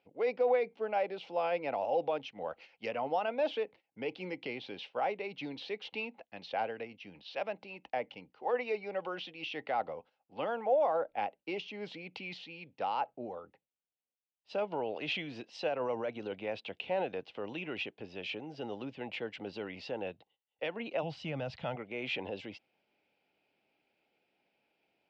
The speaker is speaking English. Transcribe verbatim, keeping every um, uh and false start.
Wake Awake for Night is Flying, and a whole bunch more. You don't want to miss it. Making the Case is Friday, June sixteenth and Saturday, June seventeenth at Concordia University, Chicago. Learn more at issues e t c dot org. Several Issues et cetera regular guests are candidates for leadership positions in the Lutheran Church Missouri Synod. Every L C M S congregation has received